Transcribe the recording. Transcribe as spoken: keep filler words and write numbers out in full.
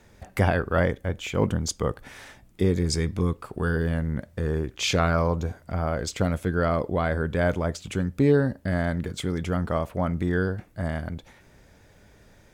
Guy write a children's book. It is a book wherein a child uh, is trying to figure out why her dad likes to drink beer and gets really drunk off one beer. And